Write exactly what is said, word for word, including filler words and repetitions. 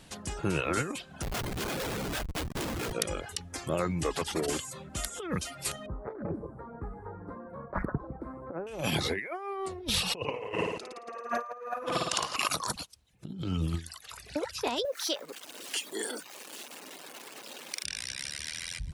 なんだと。Thank you.